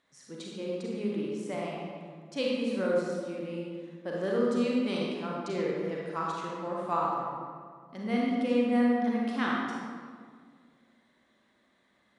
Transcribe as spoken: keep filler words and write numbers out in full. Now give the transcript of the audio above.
which he gave to Beauty, saying, "Take these roses, Beauty, but little do you think how dearly they have cost your poor father." And then he gave them an account